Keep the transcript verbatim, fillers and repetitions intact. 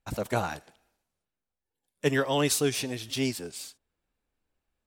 of God. And your only solution is Jesus.